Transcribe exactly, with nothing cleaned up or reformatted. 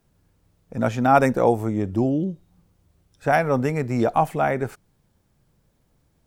En als je nadenkt over je doel, zijn er dan dingen die je afleiden